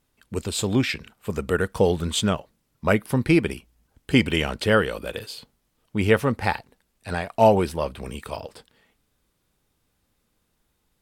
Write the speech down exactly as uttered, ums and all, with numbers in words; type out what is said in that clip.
with a solution for the bitter cold and snow. Mike from Peabody, Peabody, Ontario, that is. We hear from Pat, and I always loved when he called.